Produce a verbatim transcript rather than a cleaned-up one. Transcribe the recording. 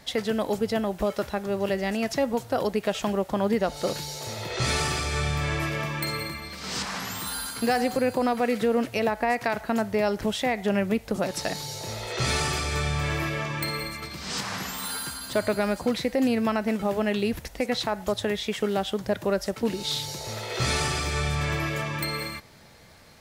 সেজন্য অভিযান অব্যাহত থাকবে বলে জানিয়েছে ভোক্তা অধিকার সংরক্ষণ অধিদপ্তর। গাজীপুরের কোনাবাড়ি জরুন এলাকায় কারখানার দেয়াল ধসে একজনের মৃত্যু হয়েছে। চট্টগ্রামে খুলশীতে নির্মাণাধীন ভবনের লিফট থেকে সাত বছরের শিশুর লাশ উদ্ধার করেছে পুলিশ।